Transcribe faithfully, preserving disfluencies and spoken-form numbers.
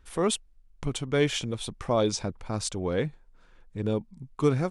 First perturbation of surprise had passed away. In a good